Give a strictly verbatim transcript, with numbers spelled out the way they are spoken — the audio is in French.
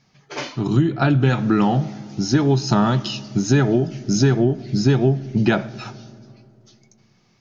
Rue Albert Blanc, zéro cinq, zéro zéro zéro Gap